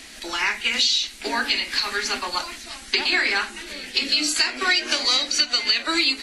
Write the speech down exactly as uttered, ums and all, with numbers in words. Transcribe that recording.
blackish fork and it covers up a lot big area. If you separate the lobes of the liver, you